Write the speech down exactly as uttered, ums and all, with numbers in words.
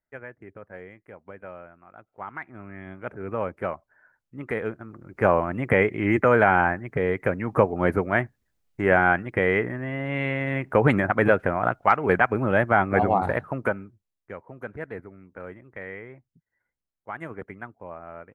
Trước ấy thì tôi thấy kiểu bây giờ nó đã quá mạnh ừ, các thứ rồi, kiểu những cái ừ, kiểu những cái ý tôi là những cái kiểu nhu cầu của người dùng ấy, thì à, những cái cấu hình điện thoại bây giờ kiểu nó đã quá đủ để đáp ứng rồi đấy, và người Vâng dùng sẽ ạ. không cần kiểu không cần thiết để dùng tới những cái quá nhiều cái tính năng của